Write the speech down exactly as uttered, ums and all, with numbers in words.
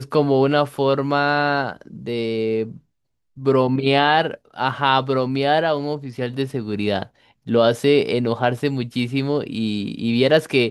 como una forma de bromear, ajá, bromear a un oficial de seguridad. Lo hace enojarse muchísimo y, y vieras que